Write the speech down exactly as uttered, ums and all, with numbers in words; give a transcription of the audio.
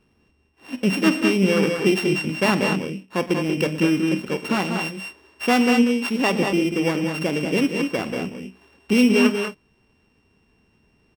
Instead of being there with patients and family, helping them get through difficult times, suddenly she had to be the one standing in for family, being there